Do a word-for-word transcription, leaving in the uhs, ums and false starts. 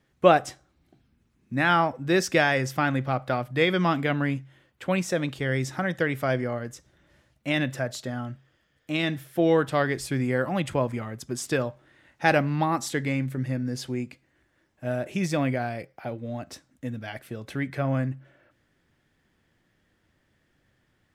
But now this guy has finally popped off. David Montgomery, twenty-seven carries, one hundred thirty-five yards, and a touchdown, and four targets through the air. Only twelve yards, but still had a monster game from him this week. Uh, he's the only guy I want in the backfield. Tariq Cohen